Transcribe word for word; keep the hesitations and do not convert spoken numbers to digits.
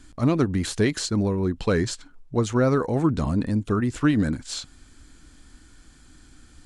Another beefsteak, similarly placed, was rather overdone in thirty-three minutes.